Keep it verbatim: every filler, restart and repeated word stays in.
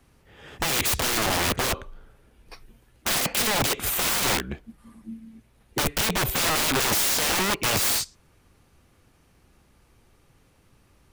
and explain why. Look, I can get fired if people find my son is